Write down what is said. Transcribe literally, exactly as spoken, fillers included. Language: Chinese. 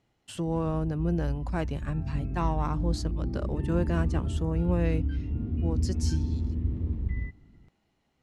说能不能快点安排到啊或什么的，我就会跟他讲说，因为我自己